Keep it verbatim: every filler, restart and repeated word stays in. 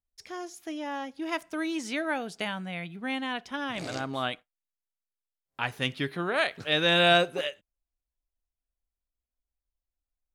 it's because the uh, you have three zeros down there. You ran out of time. And I'm like, I think you're correct. And then uh, th-